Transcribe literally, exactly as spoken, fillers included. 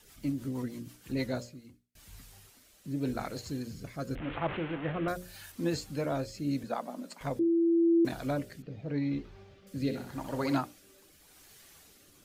enduring legacy ዝብል ርዕስ ዝሓዘት መጽሓፍ ተዘርጊሓላ ምስ ደራሲ ብዛዕባ መጽሓፍ ናይ ዕላል ክድሕሪ ዜና ክነቕርቦ ኢና